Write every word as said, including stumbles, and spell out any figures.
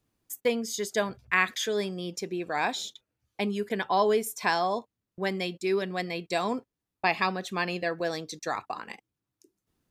things just don't actually need to be rushed. And you can always tell when they do and when they don't by how much money they're willing to drop on it.